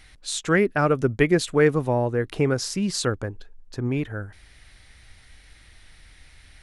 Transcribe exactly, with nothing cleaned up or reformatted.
Straight out of the biggest wave of all there came a sea serpent to meet her.